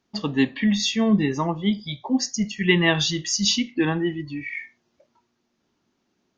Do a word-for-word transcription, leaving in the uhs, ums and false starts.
des pulsions, des envies qui constituent l'énergie psychique de l'individu.